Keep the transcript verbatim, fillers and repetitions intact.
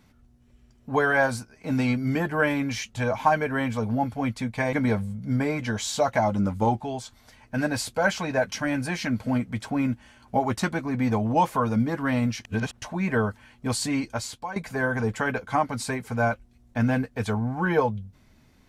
Whereas in the mid-range to high mid-range, like one point two K, it's going to be a major suck out in the vocals. And then especially that transition point between what would typically be the woofer, the mid-range, to the tweeter, you'll see a spike there. They tried to compensate for that. And then it's a real